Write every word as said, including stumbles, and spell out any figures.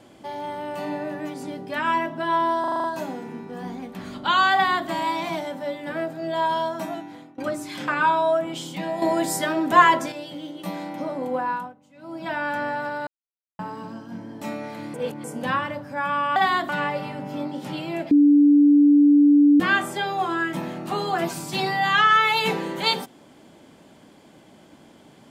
There's a God above, but all I've ever learned from love was how to shoot somebody who outdrew ya. It's not a cry you can hear, not someone who has seen life.